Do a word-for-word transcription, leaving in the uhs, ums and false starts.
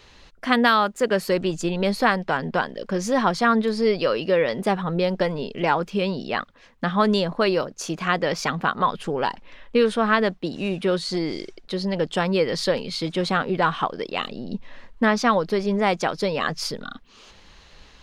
看到这个随笔集里面虽然短短的，可是好像就是有一个人在旁边跟你聊天一样，然后你也会有其他的想法冒出来。例如说他的比喻就是就是那个专业的摄影师就像遇到好的牙医，那像我最近在矫正牙齿嘛，